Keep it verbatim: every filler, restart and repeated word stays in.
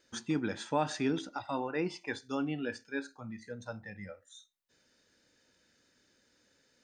combustibles fòssils afavoreix que es donin les tres condicions anteriors.